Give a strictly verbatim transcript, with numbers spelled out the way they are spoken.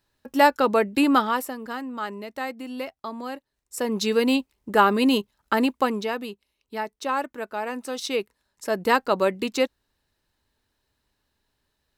भारतांतल्या कबड्डी महासंघान मान्यताय दिल्ले अमर, संजीवनी, गामिनी आनी पंजाबी ह्या चार प्रकारांचो शेक सध्या कबड्डीचेर